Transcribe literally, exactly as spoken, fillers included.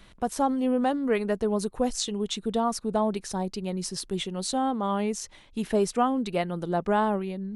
but suddenly remembering that there was a question which he could ask without exciting any suspicion or surmise, he faced round again on the librarian.